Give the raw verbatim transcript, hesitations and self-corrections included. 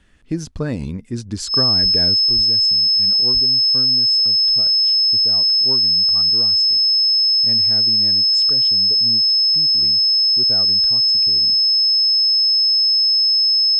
His playing is described as possessing an organ firmness of touch without organ ponderosity, and having an expression that moved deeply without intoxicating.